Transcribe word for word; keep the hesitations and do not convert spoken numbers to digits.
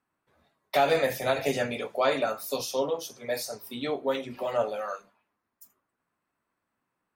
Cabe mencionar que Jamiroquai lanzó solo su primer sencillo "When You Gonna Learn".